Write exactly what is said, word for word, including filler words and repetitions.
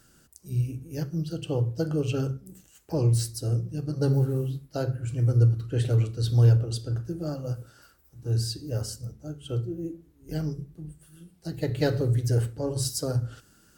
I ja bym zaczął od tego, że w Polsce, ja będę mówił tak, już nie będę podkreślał, że to jest moja perspektywa, ale to jest jasne, tak, że ja, tak jak ja to widzę w Polsce,